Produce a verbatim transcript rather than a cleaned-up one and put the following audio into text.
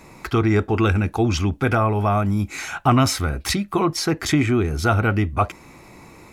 Viktorie podlehne kouzlu pedálování a na své tříkolce křižuje zahrady Buckingham.